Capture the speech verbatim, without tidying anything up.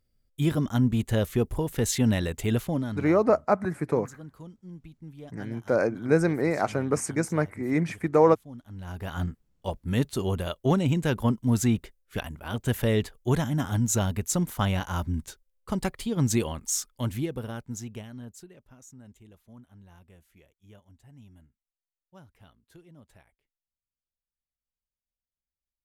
Ihrem Anbieter für professionelle Telefonanlagen. الرياضة قبل الفطار. Unseren Kunden bieten wir يعني انت لازم ايه عشان بس جسمك يمشي في الدورة. Telefonanlage an, ob mit oder ohne Hintergrundmusik, für ein Wartefeld oder eine Ansage zum Feierabend. Kontaktieren Sie uns und wir beraten Sie gerne zu der passenden Telefonanlage für Ihr Unternehmen. Welcome to InnoTech.